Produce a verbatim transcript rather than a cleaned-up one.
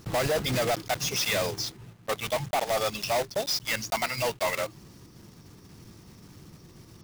Colla d'inadaptats socials, però tothom parla de nosaltres i ens demanen autògraf.